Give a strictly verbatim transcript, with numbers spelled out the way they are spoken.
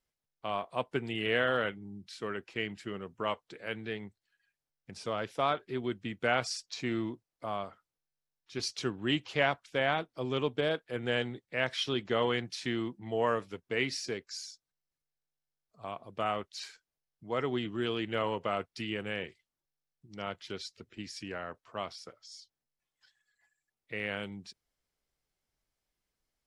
uh, up in the air and sort of came to an abrupt ending. And so I thought it would be best to uh, just to recap that a little bit and then actually go into more of the basics uh, about what do we really know about D N A, not just the P C R process. And